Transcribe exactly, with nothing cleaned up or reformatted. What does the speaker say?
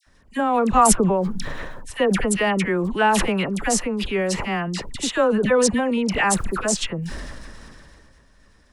No, impossible, said Prince Andrew, laughing and pressing Pierre's hand, to show that there was no need to ask the question.